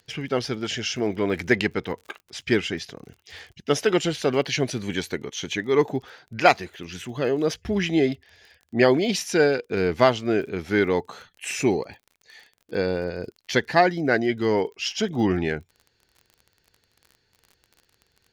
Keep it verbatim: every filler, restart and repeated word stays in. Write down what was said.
Witam serdecznie, Szymon Glonek, D G P Talk z pierwszej strony. piętnastego czerwca dwa tysiące dwudziestego trzeciego roku, dla tych, którzy słuchają nas później, miał miejsce ważny wyrok T S U E. Czekali na niego szczególnie